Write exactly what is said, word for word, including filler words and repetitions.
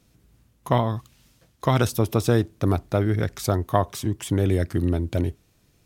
kahdestoista seitsemättä yhdeksänkymmentäkaksi yksi neljäkymmentä niin